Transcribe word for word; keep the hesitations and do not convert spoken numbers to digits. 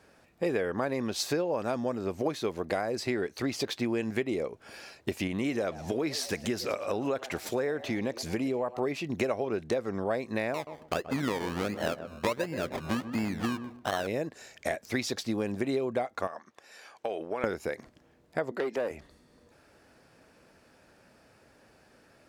Hey there, my name is Phil and I'm one of the voiceover guys here at three sixty Win Video. If you need a voice that gives a, a little extra flair to your next video operation, get a hold of Devin right now. Uh, email him at Devin at three sixty win video dot com. Oh, one other thing. Have a great day.